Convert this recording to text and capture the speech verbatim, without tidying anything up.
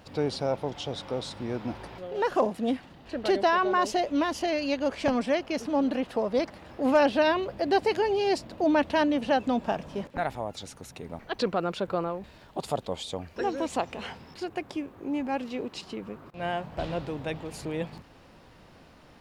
To jest Rafał Trzaskowski jednak. Machownie. Czytałam masę, masę jego książek, jest mądry człowiek. Uważam, do tego nie jest umaczany w żadną partię. Na Rafała Trzaskowskiego. A czym pana przekonał? Otwartością. Na Bosaka, że taki nie bardziej uczciwy. Na pana Dudę głosuję.